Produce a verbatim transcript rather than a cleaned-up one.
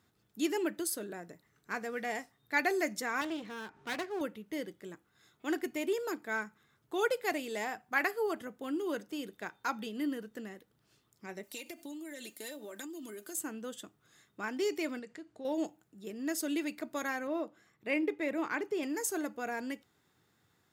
இதை மட்டும் சொல்லாத. அதை விட கடலில் ஜாலியாக படகு ஓட்டிட்டு இருக்கலாம். உனக்கு தெரியுமாக்கா, கோடிக்கரையில் படகு ஓட்டுற பொண்ணு ஒருத்தி இருக்கா அப்படின்னு நிறுத்தினார். அதை கேட்ட பூங்குழலிக்கு உடம்பு முழுக்க சந்தோஷம். வந்தியத்தேவனுக்கு கோவம். என்ன சொல்லி வைக்க போகிறாரோ, ரெண்டு பேரும் அடுத்து என்ன சொல்ல போகிறாருன்னு